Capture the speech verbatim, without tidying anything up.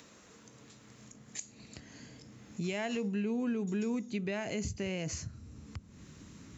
я люблю люблю тебя стс